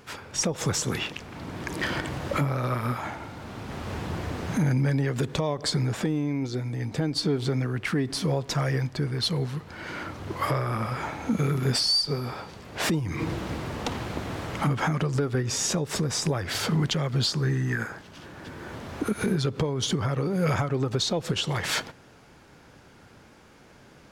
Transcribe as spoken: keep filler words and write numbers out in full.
selflessly. Uh, and many of the talks and the themes and the intensives and the retreats all tie into this over uh, uh, this uh, theme of how to live a selfless life, which obviously uh, is opposed to how to uh, how to live a selfish life.